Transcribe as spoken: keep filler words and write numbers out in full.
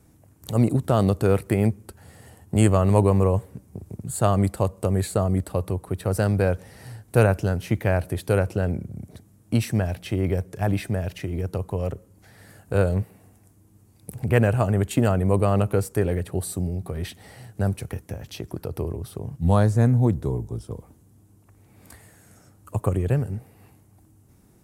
Ami utána történt, nyilván magamra számíthattam és számíthatok, hogyha az ember töretlen sikert és töretlen ismertséget, elismertséget akar ö, generálni vagy csinálni magának, az tényleg egy hosszú munka, és nem csak egy tehetségkutatóról szól. Ma ezen hogy dolgozol? A karrieremen?